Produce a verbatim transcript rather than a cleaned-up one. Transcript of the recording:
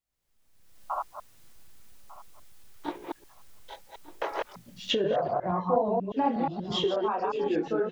是的，然后那你平时的话，就是比如说